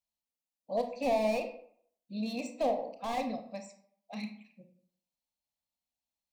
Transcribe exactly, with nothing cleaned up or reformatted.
Ok, listo. Ay, no, pues, ay,